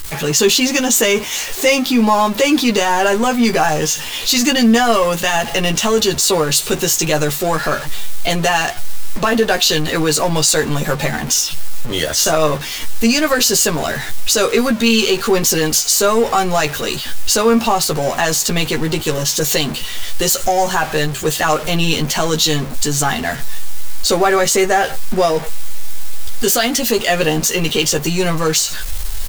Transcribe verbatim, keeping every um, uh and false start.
Actually, so she's going to say, thank you, Mom. Thank you, Dad. I love you guys. She's going to know that an intelligent source put this together for her, and that by deduction, it was almost certainly her parents. Yes. So the universe is similar. So it would be a coincidence so unlikely, so impossible as to make it ridiculous to think this all happened without any intelligent designer. So why do I say that? Well, the scientific evidence indicates that the universe